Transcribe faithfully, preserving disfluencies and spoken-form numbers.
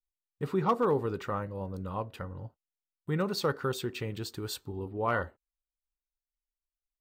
If we hover over the triangle on the knob terminal, we notice our cursor changes to a spool of wire.